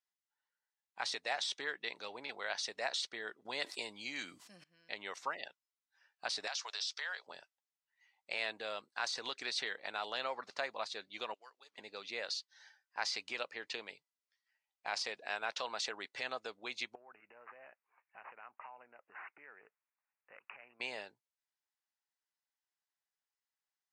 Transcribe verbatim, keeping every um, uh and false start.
I said, that spirit didn't go anywhere. I said, that spirit went in you mm-hmm. and your friend. I said, that's where the spirit went. And um, I said, look at this here. And I leaned over to the table. I said, you going to work with me? And he goes, yes. I said, get up here to me. I said, and I told him, I said, repent of the Ouija board. He does that. I said, I'm calling up the spirit that came in